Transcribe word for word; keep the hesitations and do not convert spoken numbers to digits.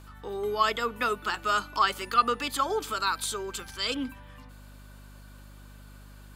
Oh, I don't know, Peppa. I think I'm a bit old for that sort of thing.